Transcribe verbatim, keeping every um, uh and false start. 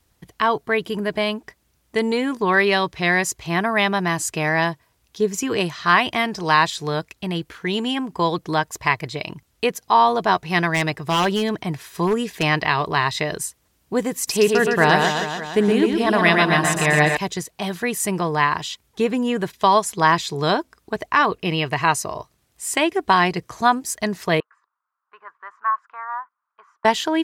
without breaking the bank. The new L'Oreal Paris Panorama Mascara gives you a high-end lash look in a premium gold luxe packaging. It's all about panoramic volume and fully fanned-out lashes. With its tapered, tapered brush, brush, the new, new Panorama, Panorama Mascara, mascara catches every single lash, giving you the false lash look without any of the hassle. Say goodbye to clumps and flakes, because this mascara is specially